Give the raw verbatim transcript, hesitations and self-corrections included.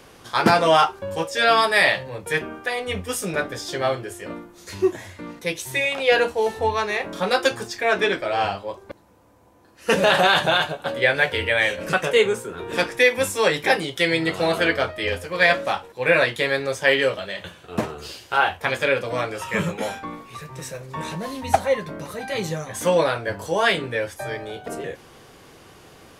花ドア、こちらはねもう絶対にブスになってしまうんですよ適正にやる方法がね、鼻と口から出るからこうやんなきゃいけないの。確定ブスなの。確定ブスをいかにイケメンにこなせるかっていう、そこがやっぱ俺らイケメンの裁量がね、はい試されるところなんですけれどもえだってさ、鼻に水入るとバカ痛いじゃん。そうなんだよ、怖いんだよ普通に。